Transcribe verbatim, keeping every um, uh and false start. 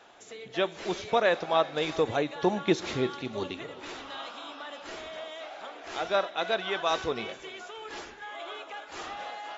जब उस पर एतमाद नहीं तो भाई तुम किस खेत की मूली हो? अगर अगर ये बात होनी है